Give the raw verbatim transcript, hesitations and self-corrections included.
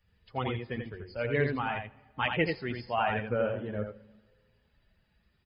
twentieth century. So here's my, my history slide of the, you know,